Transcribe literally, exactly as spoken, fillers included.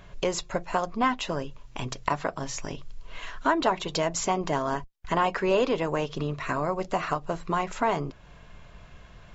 is propelled naturally and effortlessly. I'm Doctor Deb Sandella, and I created Awakening Power with the help of my friend,